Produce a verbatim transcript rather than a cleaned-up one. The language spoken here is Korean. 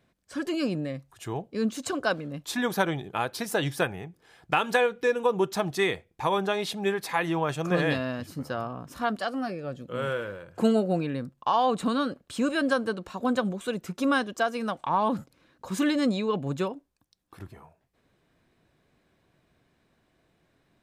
설득력 있네. 그죠? 이건 추천감이네. 칠육사육 님, 아, 칠사육사 님. 남 잘되는 건 못 참지. 박 원장이 심리를 잘 이용하셨네. 그러네, 진짜. 사람 짜증나게 해가지고. 네. 공오공일 님. 아우, 저는 비흡연자인데도 박 원장 목소리 듣기만 해도 짜증이 나고, 아우, 거슬리는 이유가 뭐죠? 그러게요.